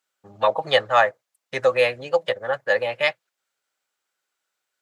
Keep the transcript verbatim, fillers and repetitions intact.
Một góc nhìn thôi, khi tôi nghe với góc nhìn của nó sẽ nghe khác.